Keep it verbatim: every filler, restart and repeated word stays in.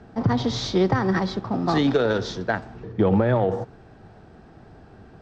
那它是实弹还是空包？是一个实弹。有没有